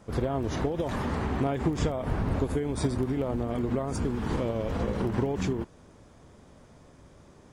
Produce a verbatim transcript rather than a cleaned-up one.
Materialno škodo. Najhujša, kot vemo, se je zgodila na ljubljanskem uh, obroču.